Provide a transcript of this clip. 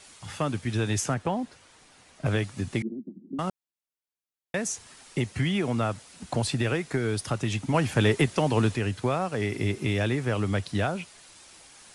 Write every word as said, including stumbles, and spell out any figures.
enfin depuis les années cinquante, avec des technologies. Et puis on a considéré que stratégiquement il fallait étendre le territoire et, et, et aller vers le maquillage.